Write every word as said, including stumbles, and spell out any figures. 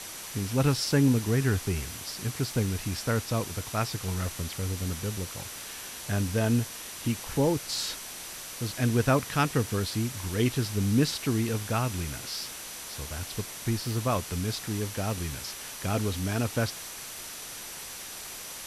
means let us sing the greater themes. Interesting that he starts out with a classical reference rather than a biblical. And then he quotes, and without controversy, great is the mystery of godliness. So that's what the piece is about, the mystery of godliness. God was manifest